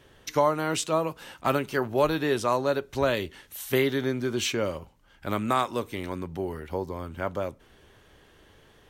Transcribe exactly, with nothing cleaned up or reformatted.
car in Aristotle, I don't care what it is, I'll let it play, fade it into the show. And I'm not looking on the board. Hold on. How about